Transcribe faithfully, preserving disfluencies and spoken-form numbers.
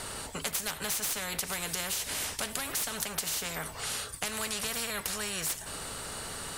It's not necessary to bring a dish, but bring something to share. And when you get here, please